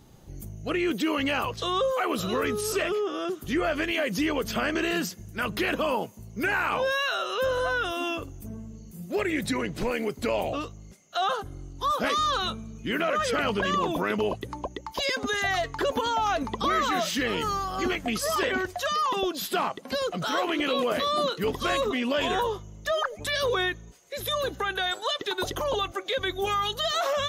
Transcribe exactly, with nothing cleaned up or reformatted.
What are you doing out? I was worried sick. Do you have any idea what time it is? Now get home! Now! What are you doing playing with dolls? Hey, you're not a child anymore, Bramble. Give it! Come on! Where's your shame? You make me sick! Don't! Stop! I'm throwing it away! You'll thank me later! Don't do it! He's the only friend I have left in this cruel, unforgiving world!